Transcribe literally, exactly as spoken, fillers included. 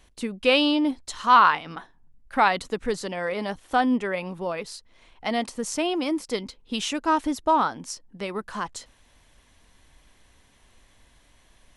"To gain time," cried the prisoner in a thundering voice, and at the same instant he shook off his bonds. They were cut.